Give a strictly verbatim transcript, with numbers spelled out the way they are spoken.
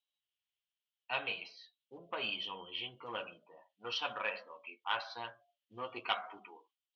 A més, un país on la gent que l'habita no sap res del que hi passa no té cap futur.